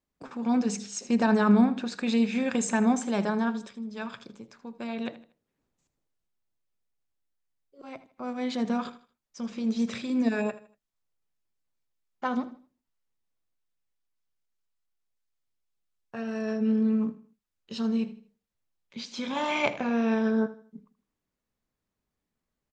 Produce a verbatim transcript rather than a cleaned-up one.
Au courant de ce qui se fait dernièrement. Tout ce que j'ai vu récemment, c'est la dernière vitrine Dior qui était trop belle. Ouais, ouais, ouais, j'adore. Ils ont fait une vitrine. euh, Pardon? Euh, J'en ai, je dirais, euh,